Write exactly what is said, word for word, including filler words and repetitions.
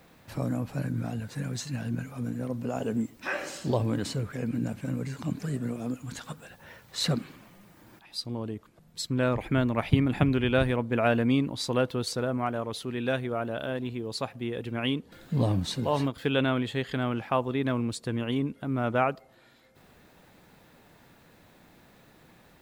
فونا وفعلا بما علمتنا وزدنا علما وعملا يا رب العالمين. اللهم نسألك علما نافعا ورزقا طيبا وعملا متقبلا. سم. أحسن الله عليكم. بسم الله الرحمن الرحيم. الحمد لله رب العالمين والصلاة والسلام على رسول الله وعلى آله وصحبه أجمعين. اللهم صل اللهم اغفر لنا ولشيخنا وللحاضرين والمستمعين. أما بعد،